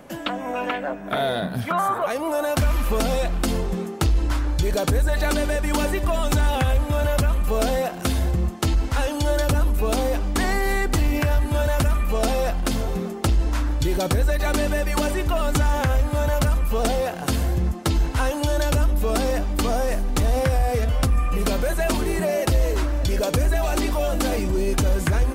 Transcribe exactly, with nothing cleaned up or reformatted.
Uh. I'm gonna come for ya. Because present my baby was it cause I'm gonna come for ya. I'm gonna come for ya. Baby, I'm gonna come for ya. Because present my baby was it cause I'm gonna come for ya. I'm gonna come for ya, for ya, yeah, yeah, yeah. Because present would it ready. Because present was it cause I wake cause I'm